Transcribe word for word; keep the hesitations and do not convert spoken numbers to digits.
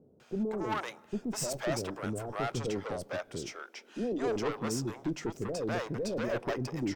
Good morning. This is Pastor Brent from Rochester Hills Baptist Church. You enjoyed listening to Truth for Today, but today I'd like to introduce